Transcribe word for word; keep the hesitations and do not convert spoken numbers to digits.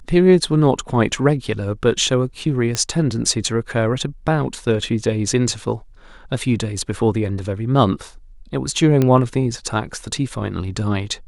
Periods were not quite regular, but show a curious tendency to recur at about thirty days interval, a few days before the end of every month. It was during one of these attacks that he finally died.